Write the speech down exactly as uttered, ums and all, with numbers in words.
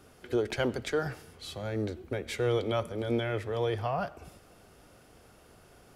The temperature, so I can make sure that nothing in there is really hot.